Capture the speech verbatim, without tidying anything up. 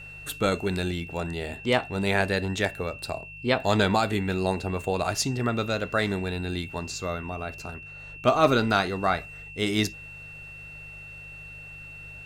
Wolfsburg win the league one year. Yeah. When they had Edin Dzeko up top. Yep. Oh no, it might have even been a long time before that. I seem to remember Werder Bremen winning the league once as well in my lifetime. But other than that, you're right. It is